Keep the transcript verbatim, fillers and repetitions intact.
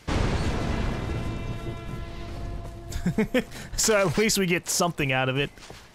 So at least we get something out of it.